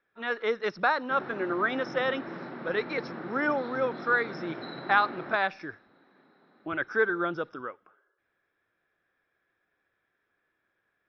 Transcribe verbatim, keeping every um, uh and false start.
Now, it's bad enough in an arena setting, but it gets real, real crazy out in the pasture when a critter runs up the rope.